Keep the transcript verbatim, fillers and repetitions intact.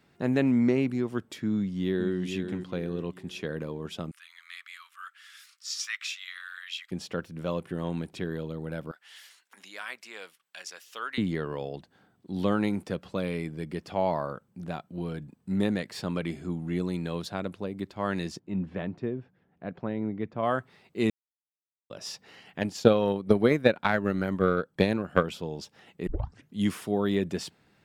And then maybe over two years, years you can play a little concerto or something. And maybe over six years, you can start to develop your own material or whatever. The idea of, as a thirty-year-old, learning to play the guitar that would mimic somebody who really knows how to play guitar and is inventive at playing the guitar is ridiculous. And so the way that I remember band rehearsals is euphoria, dis-